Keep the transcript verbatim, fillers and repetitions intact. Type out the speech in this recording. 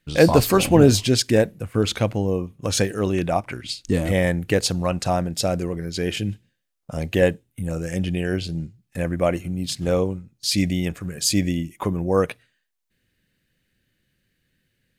And the first one is just get the first couple of, let's say, early adopters, yeah. and get some runtime inside the organization. Uh, get you know the engineers and, and everybody who needs to know, see the information, see the equipment work.